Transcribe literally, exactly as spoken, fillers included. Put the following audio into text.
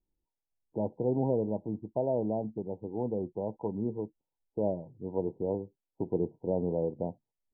Las tres mujeres, la principal adelante, la segunda y todas con hijos, o sea, me parecía súper extraño, la verdad.